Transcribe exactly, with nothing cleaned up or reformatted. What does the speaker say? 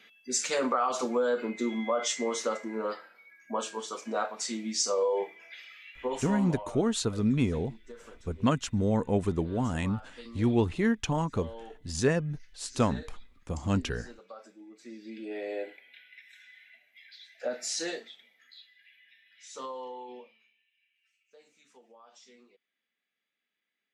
this can browse the web and do much more stuff than uh, much more stuff than Apple T V. So during the course of the meal, but much more over the wine, you will hear talk of Zeb Stump, the hunter. About the Google T V, and that's it. So thank you for watching.